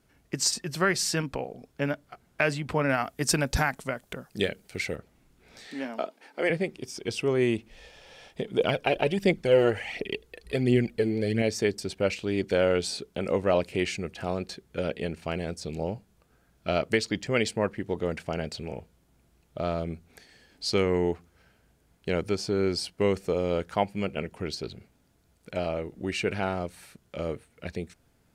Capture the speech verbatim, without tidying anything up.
it's it's very simple. And as you pointed out, it's an attack vector. Yeah, for sure. Yeah. Uh, I mean, I think it's it's really. I, I do think there, in the in the United States especially, there's an overallocation of talent uh, in finance and law. Uh, basically, too many smart people go into finance and law. Um, so, you know, this is both a compliment and a criticism. Uh, we should have, uh, I think,